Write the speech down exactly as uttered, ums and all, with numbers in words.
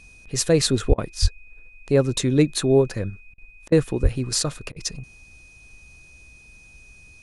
His face was white. The other two leaped toward him, fearful that he was suffocating.